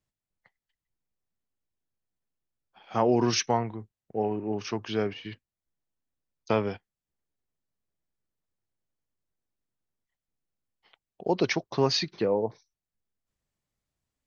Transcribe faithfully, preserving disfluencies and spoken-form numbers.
Ha, oruç mango. O, o çok güzel bir şey. Tabii. O da çok klasik ya o.